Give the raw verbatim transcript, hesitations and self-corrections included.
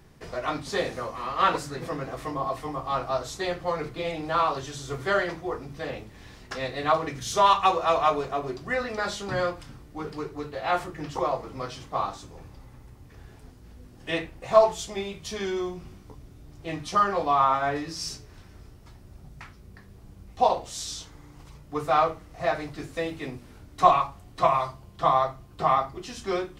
But I'm saying, no, honestly, from, an, from, a, from a, a standpoint of gaining knowledge, this is a very important thing. And, and I would exhaust, I, I, I, would, I would really mess around with, with, with the African twelve as much as possible. It helps me to internalize pulse without having to think and talk, talk, talk, talk, which is good.